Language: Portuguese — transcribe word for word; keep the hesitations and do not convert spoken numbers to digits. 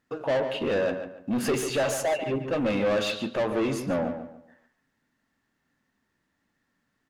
qual que é. Não sei se já saiu também, eu acho que talvez não.